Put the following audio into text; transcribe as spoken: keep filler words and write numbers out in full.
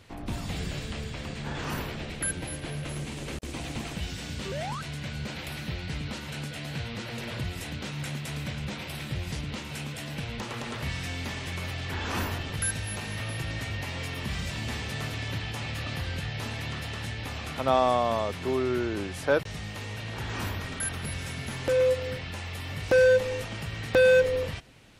하나, 둘, 셋.